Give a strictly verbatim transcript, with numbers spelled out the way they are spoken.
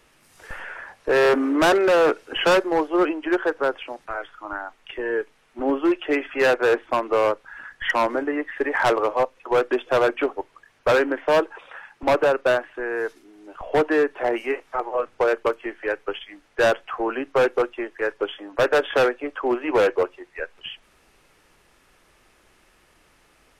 من شاید موضوع رو اینجوری خدمت شما عرض کنم که موضوع کیفیت و استاندارد شامل یک سری حلقه ها که باید بهش توجه بکنیم. برای مثال ما در بحث خود تهیه مواد باید با کیفیت باشیم، در تولید باید با کیفیت باشیم و در شبکه توزیع باید با کیفیت باشیم.